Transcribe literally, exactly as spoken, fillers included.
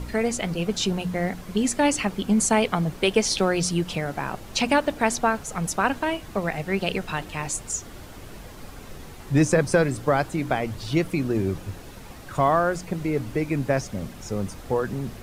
Curtis and David Shoemaker, these guys have the insight on the biggest stories you care about. Check out The Press Box on Spotify or wherever you get your podcasts. This episode is brought to you by Jiffy Lube. Cars can be a big investment, so it's important